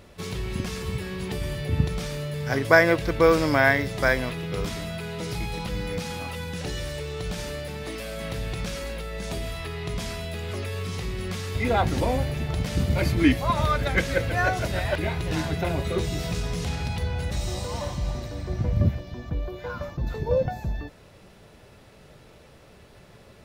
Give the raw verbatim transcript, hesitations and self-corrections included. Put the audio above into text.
Hij is bijna op de bodem, maar hij is bijna op de bodem. Ik zie het niet meer van. Hier laat de bal. Alsjeblieft. Oh, dankjewel. Ja, en die vertalen het ook niet. Goed.